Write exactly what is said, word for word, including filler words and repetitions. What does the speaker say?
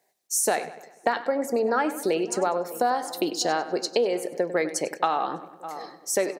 So, that brings me nicely to our first feature, which is the rhotic R. So